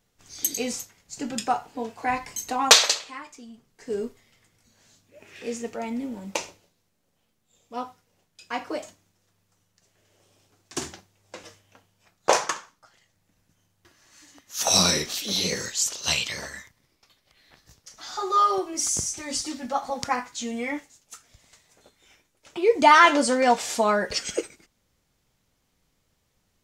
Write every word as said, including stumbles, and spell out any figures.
is Stupid Butthole Crack Dog Catty Coo is the brand new one. Well, I quit. Five years later. Hello, Mister Stupid Butthole Crack Junior Your dad was a real fart.